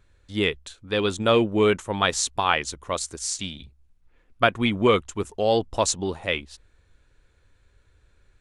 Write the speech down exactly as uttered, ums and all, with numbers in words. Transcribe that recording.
Yet there was no word from my spies across the sea, but we worked with all possible haste.